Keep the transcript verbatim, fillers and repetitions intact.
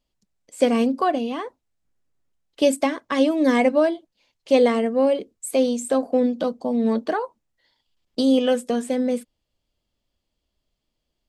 ¿Será en Corea? Que está, hay un árbol, que el árbol se hizo junto con otro y los dos se mezclaron.